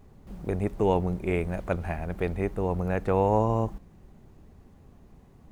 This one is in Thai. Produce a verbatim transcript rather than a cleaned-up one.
เป็นที่ตัวมึงเองนะปัญหาเป็นที่ตัวมึงนะโจ๊ก